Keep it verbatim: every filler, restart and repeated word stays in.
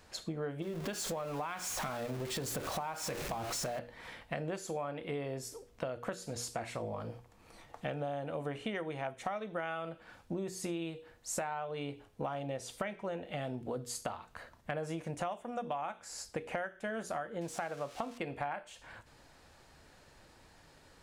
So we reviewed this one last time, which is the classic box set, and this one is the Christmas special one. And then over here we have Charlie Brown, Lucy, Sally, Linus, Franklin, and Woodstock. And as you can tell from the box, the characters are inside of a pumpkin patch.